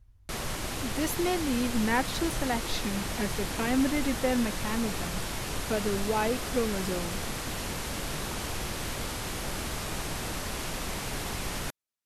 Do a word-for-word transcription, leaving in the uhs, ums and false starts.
This may leave natural selection as the primary repair mechanism for the Y chromosome.